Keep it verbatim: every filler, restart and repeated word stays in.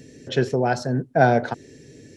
which is the last uh,